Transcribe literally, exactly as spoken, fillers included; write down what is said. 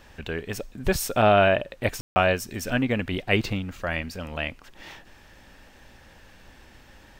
do is this uh, exercise is only going to be eighteen frames in length.